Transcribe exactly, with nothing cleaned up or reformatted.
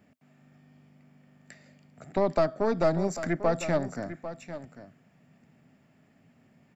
Кто такой Данил Скрипаченко?